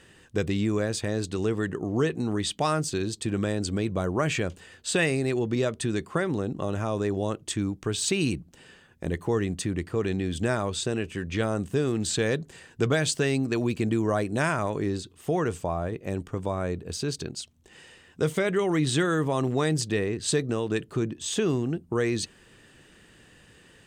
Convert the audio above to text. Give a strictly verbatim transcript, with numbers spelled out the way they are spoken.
that the U S has delivered written responses to demands made by Russia, saying it will be up to the Kremlin on how they want to proceed. And according to Dakota News Now, Senator John Thune said, the best thing that we can do right now is fortify and provide assistance. The Federal Reserve on Wednesday signaled it could soon raise